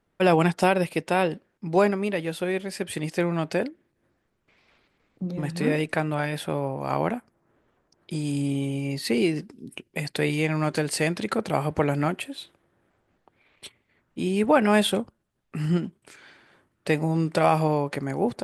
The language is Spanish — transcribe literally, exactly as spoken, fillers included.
Hola, buenas tardes, ¿qué tal? Bueno, mira, yo soy recepcionista en un hotel, me estoy Ya. dedicando a eso ahora y sí, estoy en un hotel céntrico, trabajo por las noches y bueno, eso, tengo un trabajo que me gusta,